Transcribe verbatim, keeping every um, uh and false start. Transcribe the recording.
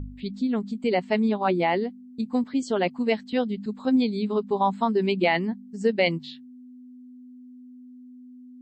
puis qu'ils ont quitté la famille royale, y compris sur la couverture du tout premier livre pour enfants de Meghan, The Bench.